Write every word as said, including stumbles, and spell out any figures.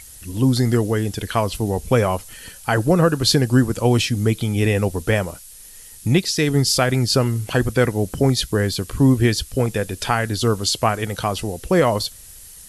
losing their way into the college football playoff, I one hundred percent agree with O S U making it in over Bama. Nick Saban citing some hypothetical point spreads to prove his point that the Tide deserve a spot in the college football playoffs